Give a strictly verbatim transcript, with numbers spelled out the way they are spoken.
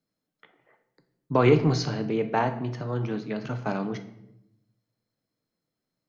با یک مصاحبهی بد میتوان جزئیات را فراموش کرد.